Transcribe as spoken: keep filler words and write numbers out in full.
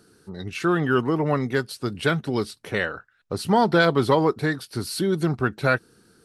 ensuring your little one gets the gentlest care. A small dab is all it takes to soothe and protect